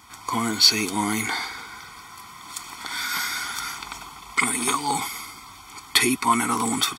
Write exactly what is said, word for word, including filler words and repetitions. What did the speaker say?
condensate line. Got yellow tape on that other one, so